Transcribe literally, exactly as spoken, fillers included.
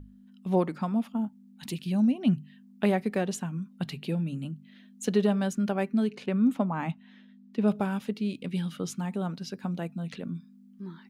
og hvor det kommer fra, og det giver jo mening, og jeg kan gøre det samme, og det giver jo mening. Så det der med sådan, der var ikke noget i klemme for mig, det var bare fordi, at vi havde fået snakket om det, så kom der ikke noget i klemme. Nej.